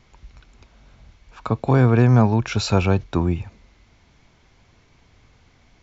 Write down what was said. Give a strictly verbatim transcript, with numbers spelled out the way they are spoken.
в какое время лучше сажать туи?